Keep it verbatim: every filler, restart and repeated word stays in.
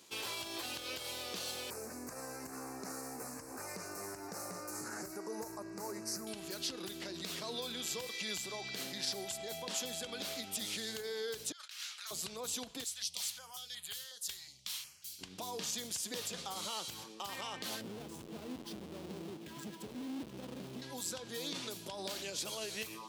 Гэта было аднойчы ўвечары, калі калолі зоркі зрок, ішоў снег па ўсёй зямлі і ціхі ветер разносіў песні, што спявалі дзеці па ўсім свеце. Ага, ага. У завейным полоне чалавек